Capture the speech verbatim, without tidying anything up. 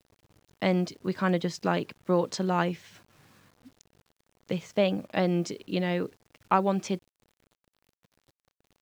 and we kind of just like brought to life this thing. And, you know, I wanted